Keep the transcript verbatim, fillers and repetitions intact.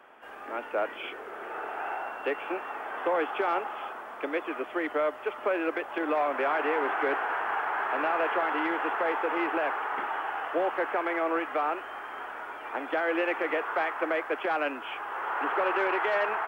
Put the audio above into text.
Nice touch. Dixon saw his chance, committed the sweeper, just played it a bit too long. The idea was good. And now they're trying to use the space that he's left. Walker coming on Ridvan. And Gary Lineker gets back to make the challenge. He's got to do it again.